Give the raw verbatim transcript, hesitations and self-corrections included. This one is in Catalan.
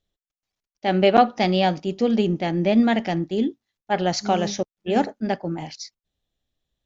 També va obtenir el títol d'intendent mercantil per l'Escola Superior de Comerç.